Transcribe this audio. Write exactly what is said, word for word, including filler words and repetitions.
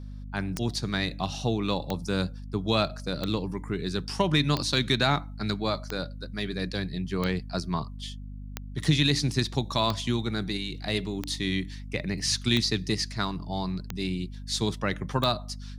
and automate a whole lot of the the work that a lot of recruiters are probably not so good at, and the work that, that maybe they don't enjoy as much. Because you listen to this podcast, you're going to be able to get an exclusive discount on the SourceBreaker product.